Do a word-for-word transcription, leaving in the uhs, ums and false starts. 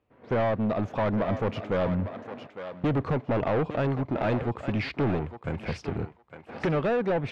werden, alle Fragen beantwortet werden. Hier bekommt man auch einen guten Eindruck für die Stimmung beim Festival. Generell glaube ich,